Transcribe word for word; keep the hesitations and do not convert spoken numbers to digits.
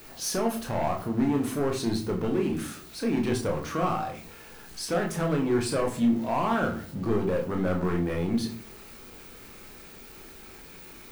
Self-talk reinforces the belief, so you just don't try. Start telling yourself you are good at remembering names